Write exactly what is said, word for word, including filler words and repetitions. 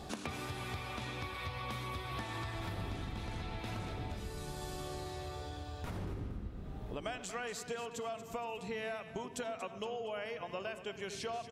The men's race still to unfold here. Buta of Norway on the left of your shot.